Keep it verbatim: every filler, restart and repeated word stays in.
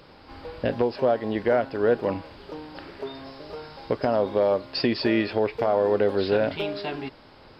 That Volkswagen you got, the red one. What kind of uh, C Cs, horsepower, whatever is that? seventeen seventy.